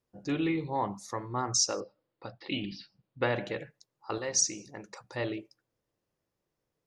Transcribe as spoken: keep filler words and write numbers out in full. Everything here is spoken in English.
Dudley won from Mansell, Patrice, Berger, Alesi and Capelli.